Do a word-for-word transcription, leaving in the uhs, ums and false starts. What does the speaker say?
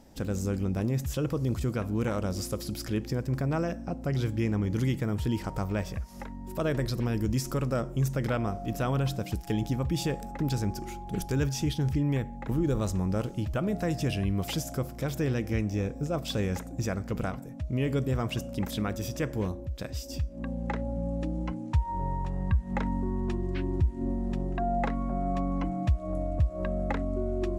Teraz za oglądanie strzel pod nią kciuka w górę oraz zostaw subskrypcję na tym kanale, a także wbij na mój drugi kanał, czyli Chata w lesie. Wpadaj także do mojego Discorda, Instagrama i całą resztę, wszystkie linki w opisie. Tymczasem cóż, to już tyle w dzisiejszym filmie. Mówił do was Mondor i pamiętajcie, że mimo wszystko w każdej legendzie zawsze jest ziarnko prawdy. Miłego dnia wam wszystkim, trzymajcie się ciepło, cześć!